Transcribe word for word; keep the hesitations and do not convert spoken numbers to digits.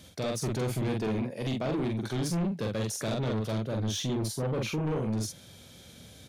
Dazu dürfen wir den Eddie Baldwin begrüßen. Der Berchtesgadener betreibt eine Ski- und Snowboardschule und ist